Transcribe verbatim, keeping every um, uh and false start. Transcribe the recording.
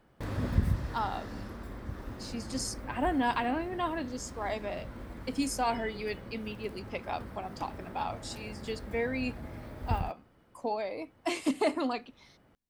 Um, she's just, I don't know, I don't even know how to describe it. If you saw her, you would immediately pick up what I'm talking about. She's just very, um, coy, and, like,